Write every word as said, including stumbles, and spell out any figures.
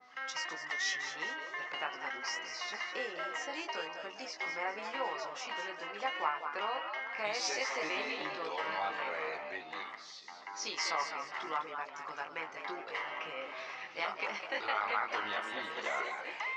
Gesù Vicini, interpretato da lui stesso, e inserito in quel disco meraviglioso uscito nel duemilaquattro che è Sette veli intorno al re. Bellissimo. Sì, so che tu lo ami particolarmente, tu e anche... E anche... L'ha amato mia figlia.